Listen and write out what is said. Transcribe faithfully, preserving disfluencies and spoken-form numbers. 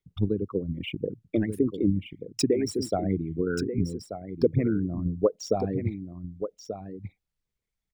political initiative. And political I think in initiative. today's society, where today's you know, society, depending where, on what side, depending on what side